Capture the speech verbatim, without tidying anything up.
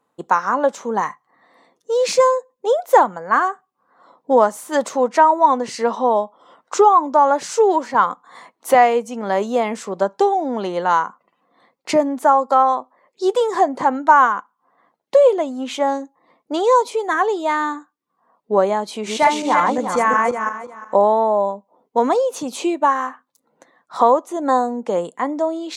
拔了出来。医生，您怎么啦？我四处张望的时候，撞到了树上，栽进了鼹鼠的洞里了。真糟糕，一定很疼吧？对了，医生，您要去哪里呀？我要去山羊的家呀。哦，我们一起去吧。猴子们给安东医